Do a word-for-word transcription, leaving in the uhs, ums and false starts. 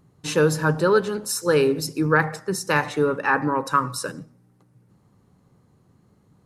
shows how diligent slaves erect the statue of Admiral Thompson.